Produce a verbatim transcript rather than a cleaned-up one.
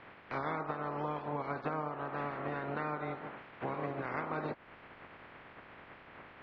أعاذنا الله وأجارنا من النار ومن عمل